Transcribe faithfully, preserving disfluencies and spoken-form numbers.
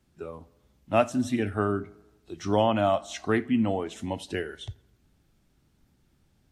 though, not since he had heard the drawn-out, scraping noise from upstairs.